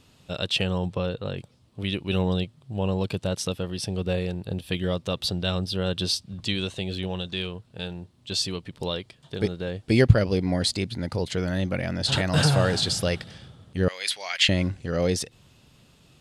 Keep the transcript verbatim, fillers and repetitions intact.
a channel, but like we we don't really want to look at that stuff every single day and, and figure out the ups and downs. Or just do the things you want to do and just see what people like at the end but, of the day. But you're probably more steeped in the culture than anybody on this channel as far as just like you're always watching, you're always